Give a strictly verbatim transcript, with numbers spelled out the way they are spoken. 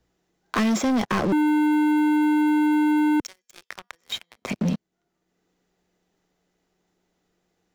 I understand that art decomposition technique.